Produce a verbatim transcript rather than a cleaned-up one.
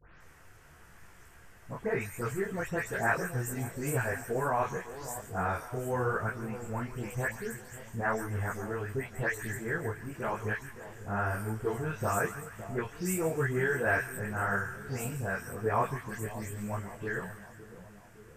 Okay, so here's my texture atlas. As you can see, I have four objects, uh, four underneath one K textures. Now we have a really big texture here with each object uh, moved over to the side. You'll see over here that in our scene that the objects are just using one material.